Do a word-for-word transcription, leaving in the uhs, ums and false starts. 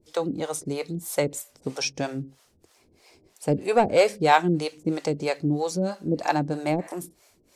Richtung ihres Lebens selbst zu bestimmen. Seit über elf Jahren lebt sie mit der Diagnose mit einer bemerkenswerten